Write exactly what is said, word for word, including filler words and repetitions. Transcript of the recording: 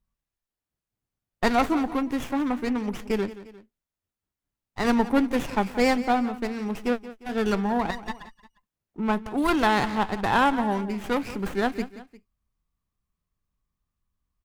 انا اصلا ما كنتش فاهمه فين المشكله. انا ما كنتش حرفيا فاهمه فين المشكله غير لما هو قال ما تقول ه- ده اعمى هو ما بيشوفش بس بيعرف يك-